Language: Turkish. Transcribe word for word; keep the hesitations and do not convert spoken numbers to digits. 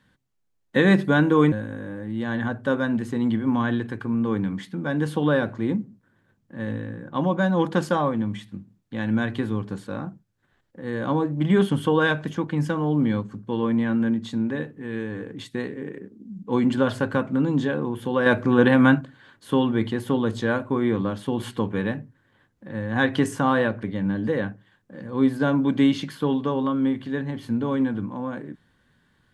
Evet ben de oyun Ee, yani hatta ben de senin gibi mahalle takımında oynamıştım. Ben de sol ayaklıyım. Ee, ama ben orta saha oynamıştım. Yani merkez orta saha. Ee, ama biliyorsun sol ayakta çok insan olmuyor futbol oynayanların içinde. Ee, işte e, oyuncular sakatlanınca o sol ayaklıları hemen sol beke, sol açığa koyuyorlar. Sol stopere. Ee, herkes sağ ayaklı genelde ya. Ee, o yüzden bu değişik solda olan mevkilerin hepsinde oynadım. Ama